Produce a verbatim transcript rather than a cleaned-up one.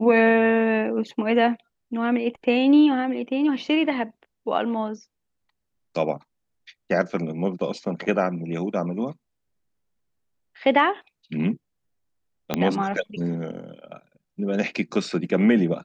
و... واسمه ايه ده، وهعمل ايه تاني وهعمل ايه تاني وهشتري ذهب والماظ. طبعا. انت عارفه ان الموز ده اصلا خدعه من اليهود عملوها؟ خدعة. امم لا الموز ما ده اعرفش. كان آه، نبقى نحكي القصه دي، كملي بقى.